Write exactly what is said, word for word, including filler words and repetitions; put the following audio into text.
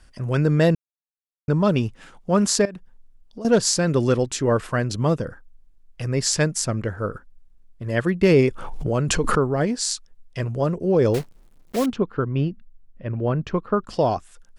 And when the men the money, one said, "Let us send a little to our friend's mother." And they sent some to her. And every day one took her rice, and one oil, one took her meat, and one took her cloth,